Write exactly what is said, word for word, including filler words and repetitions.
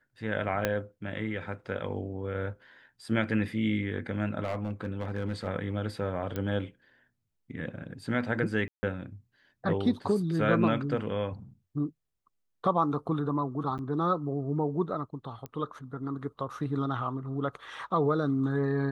فيها ألعاب مائية حتى، أو آه، سمعت إن في كمان ألعاب ممكن الواحد يمارسها يمارسها على الرمال. يعني سمعت حاجات زي كده. لو اكيد تس- كل ده تساعدنا موجود. أكتر اه. طبعا ده كل ده موجود عندنا وموجود. انا كنت هحط لك في البرنامج الترفيهي اللي انا هعمله لك اولا